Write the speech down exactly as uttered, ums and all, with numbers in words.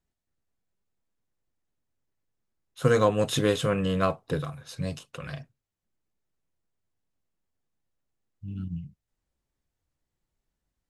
それがモチベーションになってたんですね、きっとね。うん。